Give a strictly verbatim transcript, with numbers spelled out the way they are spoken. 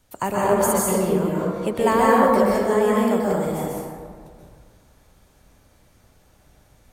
Ar ôl sesynio, heblaw y cychwyn y gogledd.